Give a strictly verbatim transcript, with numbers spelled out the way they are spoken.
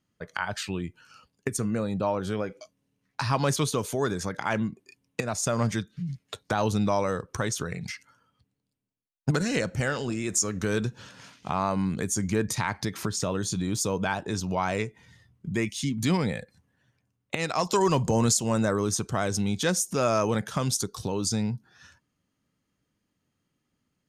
like actually it's a million dollars. They're like, how am I supposed to afford this? Like I'm in a seven hundred thousand dollar price range. But hey, apparently it's a good, um, it's a good tactic for sellers to do. So that is why they keep doing it. And I'll throw in a bonus one that really surprised me. Just the when it comes to closing,